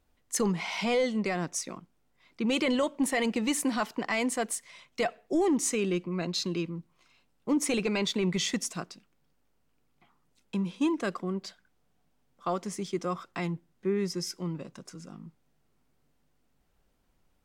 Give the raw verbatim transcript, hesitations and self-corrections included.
zum Helden der Nation. Die Medien lobten seinen gewissenhaften Einsatz, der unzähligen Menschenleben, unzählige Menschenleben geschützt hatte. Im Hintergrund braute sich jedoch ein böses Unwetter zusammen.